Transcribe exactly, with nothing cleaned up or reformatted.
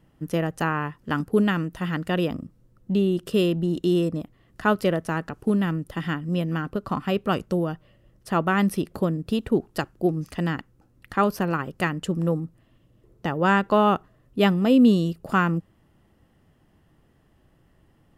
เจรจาหลังผู้นำทหารกะเหรี่ยง ดี เค บี เอ เนี่ยเข้าเจรจากับผู้นำทหารเมียนมาเพื่อขอให้ปล่อยตัวชาวบ้านสี่คนที่ถูกจับกุมขณะเข้าสลายการชุมนุมแต่ว่าก็ยังไม่มีความ